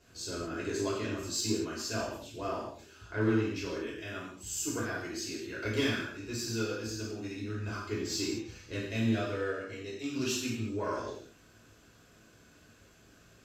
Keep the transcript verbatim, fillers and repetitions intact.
So I guess lucky enough to see it myself as well. I really enjoyed it, and I'm super happy to see it here. Again, this is a this is a movie that you're not going to see in any other in the English-speaking world.